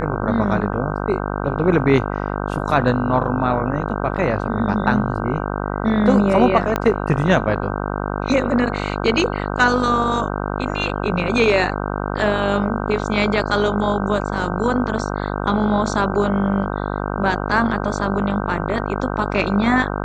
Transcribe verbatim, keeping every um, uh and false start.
beberapa hmm. kali doang, tapi tapi lebih suka dan normalnya itu pakai ya semi batang hmm. sih. Hmm, itu iya, kamu iya. pakai jadinya apa itu? Iya benar. Jadi kalau ini ini aja ya um, tipsnya aja, kalau mau buat sabun terus kamu mau sabun batang atau sabun yang padat itu pakainya